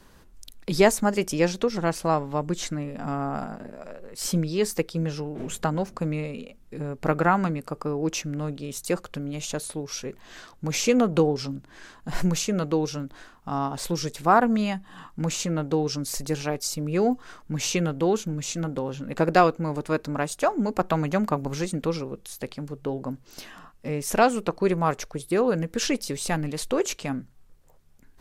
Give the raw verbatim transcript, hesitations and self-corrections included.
Я, смотрите, я же тоже росла в обычной э, семье с такими же установками, э, программами, как и очень многие из тех, кто меня сейчас слушает. Мужчина должен, мужчина должен э, служить в армии, мужчина должен содержать семью, мужчина должен, мужчина должен. И когда вот мы вот в этом растем, мы потом идем как бы в жизнь тоже вот с таким вот долгом. И сразу такую ремарочку сделаю. Напишите у себя на листочке,